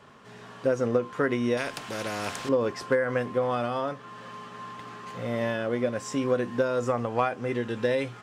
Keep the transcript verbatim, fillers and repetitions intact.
Doesn't look pretty yet, but uh, a little experiment going on. And we're going to see what it does on the watt meter today.